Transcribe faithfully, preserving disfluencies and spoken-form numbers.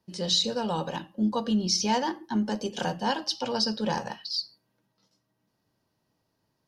La realització de l'obra, un cop iniciada, han patit retards per les aturades.